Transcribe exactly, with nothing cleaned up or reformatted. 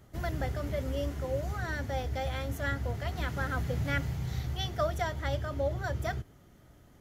Minh về công trình nghiên cứu về cây an xoa của các nhà khoa học Việt Nam. Nghiên cứu cho thấy có bốn hợp chất